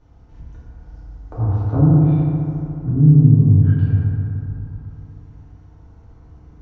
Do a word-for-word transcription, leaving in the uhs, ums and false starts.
поставь мимимишки